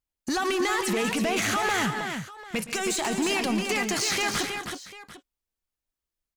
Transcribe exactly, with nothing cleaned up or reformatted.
Laminaatweken bij Gamma. Met keuze uit meer dan dertig scherp